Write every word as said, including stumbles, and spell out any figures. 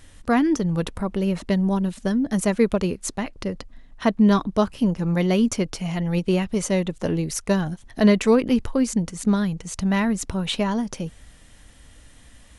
Brandon would probably have been one of them, as everybody expected, had not Buckingham related to Henry the episode of the loose girth, and adroitly poisoned his mind as to Mary's partiality.